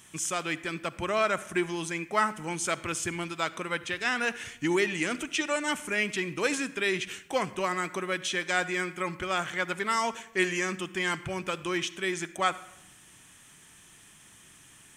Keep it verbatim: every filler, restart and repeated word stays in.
Lançado oitenta por hora, Frívolos em quarto, vão se aproximando da curva de chegada, e o Elianto tirou na frente, em dois e três, contorna a curva de chegada e entram pela reta final. Elianto tem a ponta dois, três e quatro.